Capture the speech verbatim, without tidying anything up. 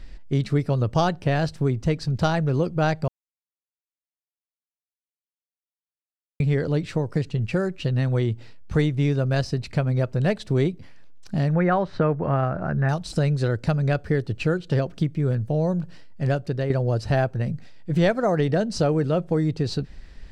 Each week on the podcast, we take some time to look back on here at Lakeshore Christian Church, and then we preview the message coming up the next week. And we also uh, announce things that are coming up here at the church to help keep you informed and up to date on what's happening. If you haven't already done so, we'd love for you to subscribe.